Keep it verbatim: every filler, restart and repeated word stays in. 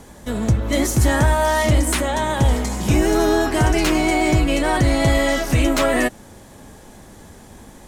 This time, this time, you got me hanging on every word.